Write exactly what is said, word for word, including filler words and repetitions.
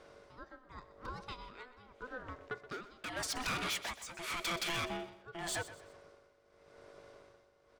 Hier müssen keine Spätze gefüttert werden. Nur so